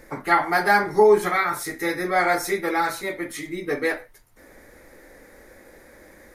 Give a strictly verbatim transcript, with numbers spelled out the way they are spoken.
car madame Josserand s'était débarrassée de l'ancien petit lit de Berthe.